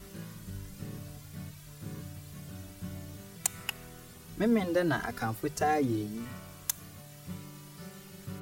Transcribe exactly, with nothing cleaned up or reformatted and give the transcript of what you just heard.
Memenda na akamfo taa ye yi.